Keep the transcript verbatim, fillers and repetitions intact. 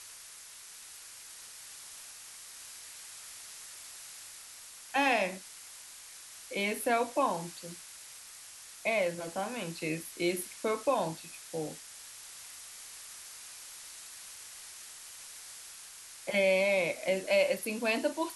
É, esse é o ponto. É, exatamente. Esse, esse que foi o ponto. Tipo, é, é, é é cinquenta por